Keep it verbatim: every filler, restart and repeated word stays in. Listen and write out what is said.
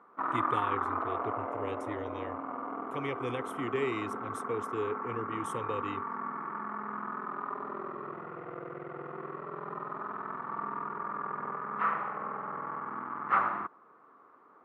deep dives into different threads here and there. Coming up in the next few days, I'm supposed to interview somebody